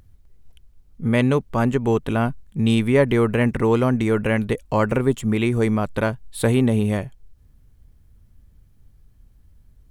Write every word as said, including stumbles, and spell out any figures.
ਮੈਨੂੰ ਪੰਜ ਬੋਤਲਾਂ Nivea deodorant roll on deodorant ਦੇ ਆਰਡਰ ਵਿੱਚ ਮਿਲੀ ਹੋਈ ਮਾਤਰਾ ਸਹੀ ਨਹੀਂ ਹੈ I